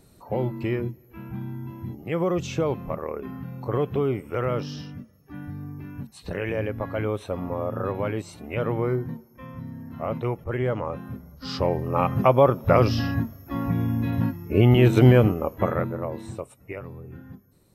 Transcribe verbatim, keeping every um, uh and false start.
холке не выручал порой крутой вираж. Стреляли по колесам, рвались нервы, а ты упрямо шел на абордаж и неизменно пробирался в первый.